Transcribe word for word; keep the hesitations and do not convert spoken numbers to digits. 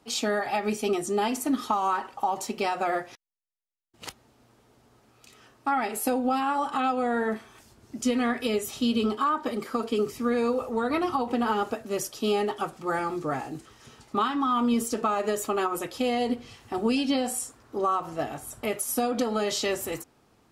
Make sure everything is nice and hot all together. All right, so while our dinner is heating up and cooking through, we're going to open up this can of brown bread. My mom used to buy this when I was a kid, and we just love this. It's so delicious. It's